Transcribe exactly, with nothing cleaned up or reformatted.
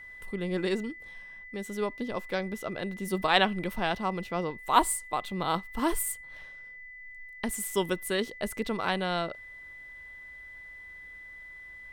Frühling gelesen. Mir ist das überhaupt nicht aufgegangen, bis am Ende die so Weihnachten gefeiert haben. Und ich war so, was? Warte mal, was? Es ist so witzig. Es geht um eine